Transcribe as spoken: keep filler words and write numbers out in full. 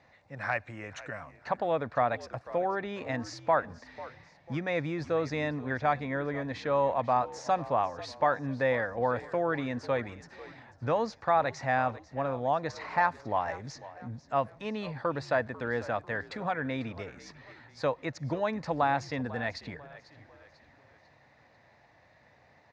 in high pH ground. A couple other products, Authority and Spartan. You may have used those in, we were talking earlier in the show about sunflower, Spartan there, or Authority in soybeans. Those products have one of the longest half-lives of any herbicide that there is out there, two hundred eighty days. So it's going to last into the next year.